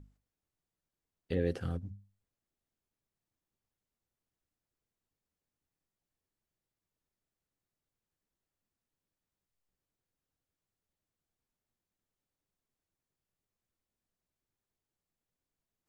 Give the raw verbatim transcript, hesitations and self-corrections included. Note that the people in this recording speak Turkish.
Evet abi.